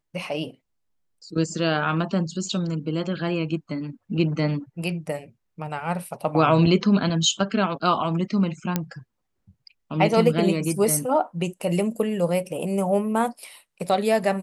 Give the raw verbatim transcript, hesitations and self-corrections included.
دي حقيقة. سويسرا عامة، سويسرا من البلاد الغالية جدا جدا. جدا، ما انا عارفة طبعا. وعملتهم انا مش فاكرة ع- اه عملتهم الفرنك، عايزة اقول عملتهم لك ان غالية في جدا. سويسرا بيتكلموا كل اللغات، لان هم ايطاليا جنب